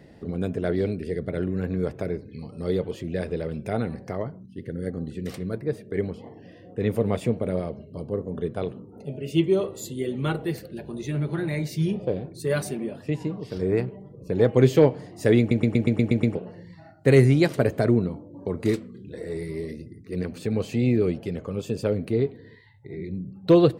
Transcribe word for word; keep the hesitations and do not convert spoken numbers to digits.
El comandante del avión decía que para el lunes no iba a estar, no, no había posibilidades de la ventana, no estaba, así que no había condiciones climáticas. Esperemos tener información para, para poder concretarlo. En principio, si el martes las condiciones mejoran, ahí sí, sí se hace el viaje. Sí, sí, esa es la idea. Esa es la idea. Por eso se había tres días para estar uno, porque eh, quienes hemos ido y quienes conocen saben que eh, todo